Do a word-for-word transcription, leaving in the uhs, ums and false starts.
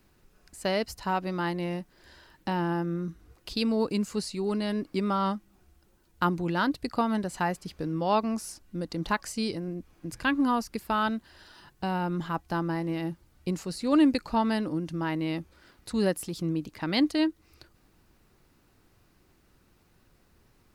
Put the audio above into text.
selbst habe meine ähm, Chemo-Infusionen immer ambulant bekommen. Das heißt, ich bin morgens mit dem Taxi in, ins Krankenhaus gefahren, ähm, habe da meine Infusionen bekommen und meine zusätzlichen Medikamente.